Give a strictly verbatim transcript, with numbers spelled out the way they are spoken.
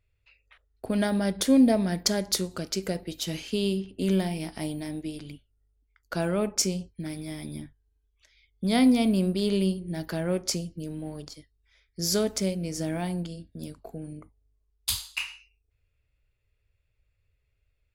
Kuna matunda matatu katika picha hii ila ya aina mbili. Karoti na nyanya. Nyanya ni mbili na karoti ni moja. Zote ni za rangi nyekundu.